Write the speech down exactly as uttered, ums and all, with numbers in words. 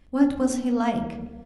What was he like?